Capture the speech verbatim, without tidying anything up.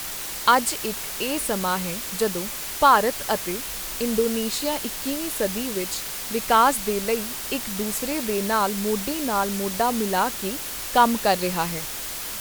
ਅੱਜ ਇੱਕ ਇਹ ਸਮਾਂ ਹੈ ਜਦੋਂ ਭਾਰਤ ਅਤੇ ਇੰਡੋਨੇਸ਼ੀਆ ਇੱਕੀਵੀਂ ਸਦੀ ਵਿੱਚ ਵਿਕਾਸ ਦੇ ਲਈ ਇੱਕ ਦੂਸਰੇ ਦੇ ਨਾਲ ਮੋਢੇ ਨਾਲ ਮੋਢਾ ਮਿਲਾ ਕੇ ਕੰਮ ਕਰ ਰਿਹਾ ਹੈ।